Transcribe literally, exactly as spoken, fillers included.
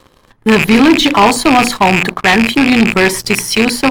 The village also was home to Cranfield University's Silsoe